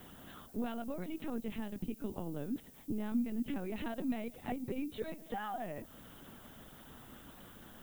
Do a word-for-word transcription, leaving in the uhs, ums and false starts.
Well, I've already told you how to pickle olives. Now I'm going to tell you how to make a beetroot salad.